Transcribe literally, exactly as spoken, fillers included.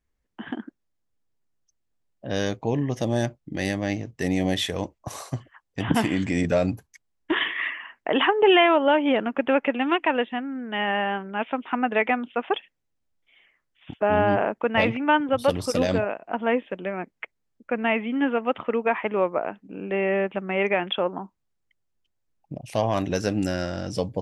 آه كله تمام، مية مية، الدنيا ماشية اهو. انت ايه الجديد عندك؟ الحمد لله. والله انا كنت بكلمك علشان آه، أنا عارفه محمد راجع من السفر، مم. فكنا حلو. عايزين بقى نظبط وصلوا السلام. خروجه. الله يسلمك. كنا عايزين نظبط خروجه حلوه بقى ل... لما يرجع ان شاء الله. طبعا لازم نظبط